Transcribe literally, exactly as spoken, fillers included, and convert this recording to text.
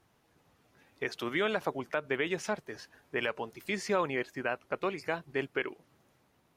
Estudió en la Facultad de Bellas Artes de la Pontificia Universidad Católica del Perú.